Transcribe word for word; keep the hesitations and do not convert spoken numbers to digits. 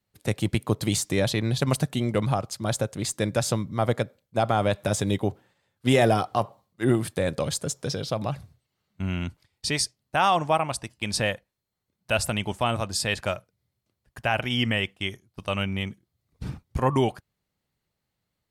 teki pikku twistiä sinne, semmoista Kingdom Hearts-maista twistiä, niin tässä on, mä veikkaan, nämä vettää se niinku vielä yhteentoista sitten se sama. Mm. Siis tää on varmastikin se, tästä niinku Final Fantasy seitsemän, tää remake, tota noin niin, produkt,